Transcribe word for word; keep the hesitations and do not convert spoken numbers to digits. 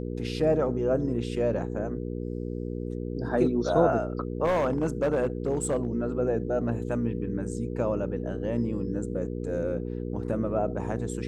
في الشارع وبيغني للشارع، فاهم؟ ده حقيقي وصادق. اه الناس بدأت توصل، والناس بدأت بقى ما تهتمش بالمزيكا ولا بالأغاني، والناس بقت آه، مهتمة بقى بحياة السوشيال